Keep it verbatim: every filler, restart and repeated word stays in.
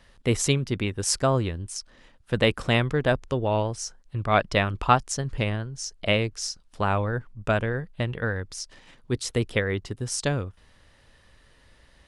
They seemed to be the scullions, for they clambered up the walls and brought down pots and pans, eggs, flour, butter, and herbs, which they carried to the stove.